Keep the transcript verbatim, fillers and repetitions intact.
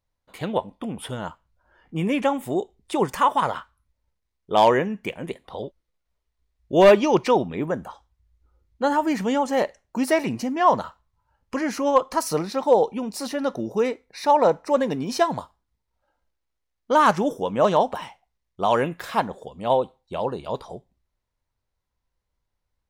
田广洞村啊，你那张符就是他画的？老人点了点头。我又皱眉问道，那他为什么要在鬼仔岭建庙呢？不是说他死了之后用自身的骨灰烧了做那个泥像吗？蜡烛火苗摇摆，老人看着火苗摇了摇头。